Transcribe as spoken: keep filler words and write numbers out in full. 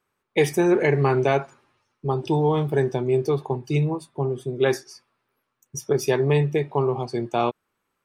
Esta hermandad mantuvo enfrentamientos continuos con los ingleses, especialmente con los asentados.